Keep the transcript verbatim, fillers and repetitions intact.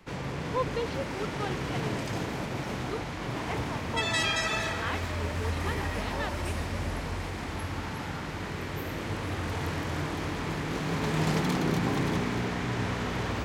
খুব বেশি ফুটবল খেলেন, কিন্তু খেলার সম্পর্কে আর যে পরিমাণ জ্ঞান আছে